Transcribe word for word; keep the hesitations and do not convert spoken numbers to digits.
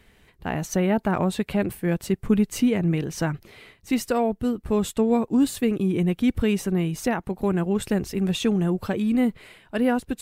Der er sager, der også kan føre til politianmeldelser. Sidste år bød på store udsving i energipriserne, især på grund af Ruslands invasion af Ukraine, og det har også betydet